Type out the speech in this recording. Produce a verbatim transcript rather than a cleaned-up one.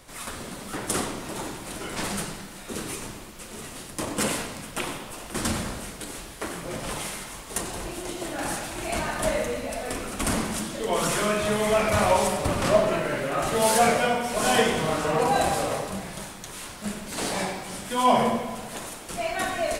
Go on.